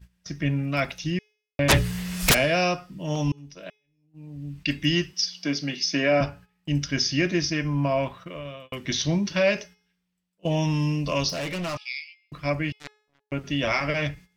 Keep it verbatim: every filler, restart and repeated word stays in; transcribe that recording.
Ich bin aktiv bei Gaia und ein Gebiet, das mich sehr interessiert, ist eben auch äh, Gesundheit. Und aus eigener Erfahrung habe ich über die Jahre